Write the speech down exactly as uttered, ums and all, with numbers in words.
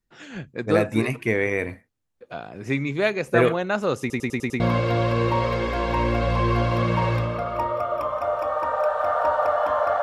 Te la Entonces, tienes que ver. ah, ¿significa que están Pero buenas o sí, sí, sí, sí, sí?